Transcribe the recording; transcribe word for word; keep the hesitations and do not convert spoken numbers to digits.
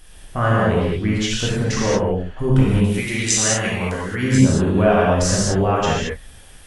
Finally he reached the control, hoping he figured his landing order reasonably well by simple logic.